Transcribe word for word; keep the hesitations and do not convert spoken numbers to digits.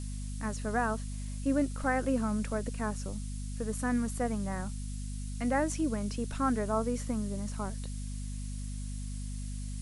As for Ralph, he went quietly home toward the castle, for the sun was setting now, and as he went he pondered all these things in his heart.